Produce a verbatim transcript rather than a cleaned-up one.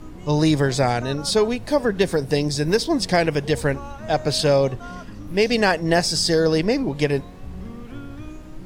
Believers on. And so we covered different things, and this one's kind of a different episode. Maybe not necessarily, maybe we'll get it